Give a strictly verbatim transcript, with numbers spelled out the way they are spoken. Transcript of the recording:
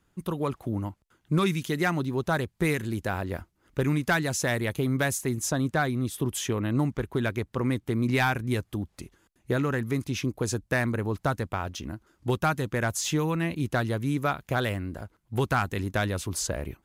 contro qualcuno. Noi vi chiediamo di votare per l'Italia, per un'Italia seria che investe in sanità e in istruzione, non per quella che promette miliardi a tutti. E allora il venticinque settembre voltate pagina, votate per Azione, Italia Viva, Calenda, votate l'Italia sul serio.